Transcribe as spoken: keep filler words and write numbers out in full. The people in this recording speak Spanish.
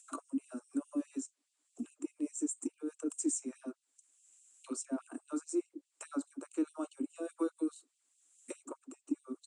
comunidad no es, no tiene ese estilo de toxicidad. O sea, no sé si te das cuenta que la mayoría de juegos eh, competitivos